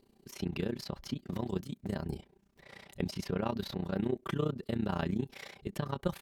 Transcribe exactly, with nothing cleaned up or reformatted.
single sorti vendredi dernier. M C Solar, de son vrai nom Claude Mbarali, est un rappeur